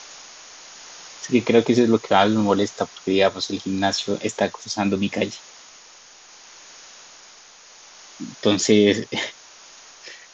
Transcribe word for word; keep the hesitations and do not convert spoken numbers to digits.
Sí, creo que eso es lo que más me molesta, porque digamos, el gimnasio está cruzando mi calle. Entonces,